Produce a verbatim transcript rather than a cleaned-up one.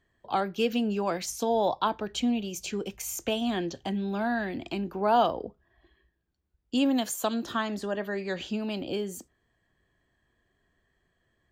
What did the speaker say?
are giving your soul opportunities to expand and learn and grow. Even if sometimes whatever your human is